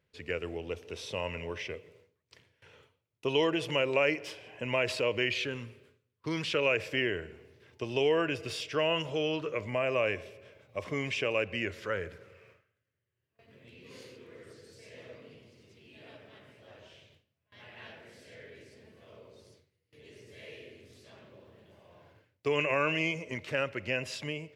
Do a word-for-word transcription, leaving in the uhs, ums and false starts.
Together we'll lift this psalm in worship. The Lord is my light and my salvation. Whom shall I fear? The Lord is the stronghold of my life. Of whom shall I be afraid? Though an army encamp against me,